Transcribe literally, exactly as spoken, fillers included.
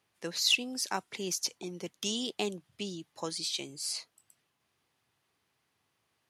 The strings are placed in the D and B positions.